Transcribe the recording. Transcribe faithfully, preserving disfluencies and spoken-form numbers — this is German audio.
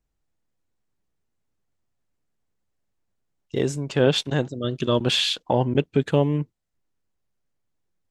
Gelsenkirchen hätte man, glaube ich, auch mitbekommen.